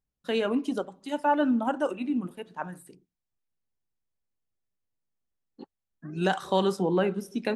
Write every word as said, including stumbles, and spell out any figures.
ملوخيه وانتي ظبطتيها فعلا النهارده، قولي لي الملوخيه بتتعمل ازاي. لا خالص والله، بصي كان